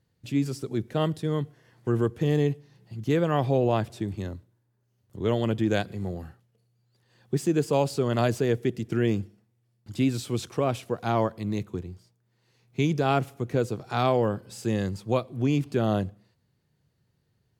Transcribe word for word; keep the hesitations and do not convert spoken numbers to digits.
Jesus, that we've come to him, we've repented, and given our whole life to him. We don't want to do that anymore. We see this also in Isaiah fifty-three. Jesus was crushed for our iniquities. He died because of our sins, what we've done